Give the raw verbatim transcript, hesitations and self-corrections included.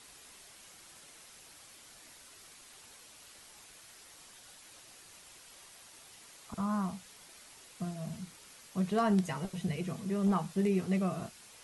啊，嗯，我知道你讲的是哪种，就脑子里有那个